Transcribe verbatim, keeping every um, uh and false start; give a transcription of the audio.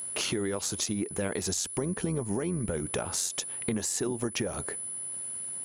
Curiosity, there is a sprinkling of rainbow dust in a silver jug.